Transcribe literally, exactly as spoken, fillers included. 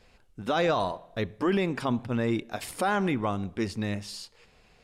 They are a brilliant company, a family-run business.